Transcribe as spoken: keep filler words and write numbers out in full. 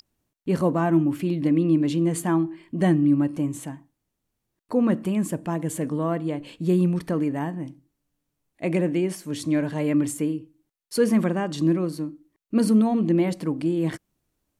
E roubaram-me o filho da minha imaginação, dando-me uma tença. Com uma tença paga-se a glória e a imortalidade? Agradeço-vos, senhor Rei, a mercê. Sois em verdade generoso, mas o nome de mestre Huguet